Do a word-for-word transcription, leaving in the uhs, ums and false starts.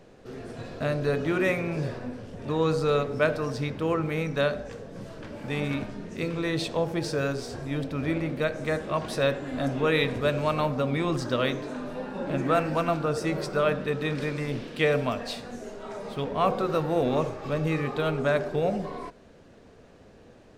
And uh, during those uh, battles, he told me that the English officers used to really get, get upset and worried when one of the mules died, and when one of the Sikhs died, they didn't really care much. So after the war, when he returned back home,